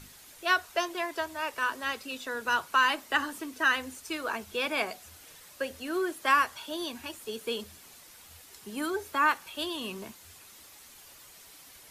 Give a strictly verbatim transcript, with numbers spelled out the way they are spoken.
Yep, been there, done that, gotten that t-shirt about five thousand times too. I get it. But use that pain. Hi, Stacey. Use that pain